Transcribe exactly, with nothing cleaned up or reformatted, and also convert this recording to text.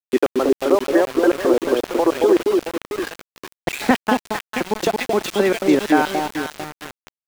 No, pero por los tuyos. Es mucho, mucho divertido.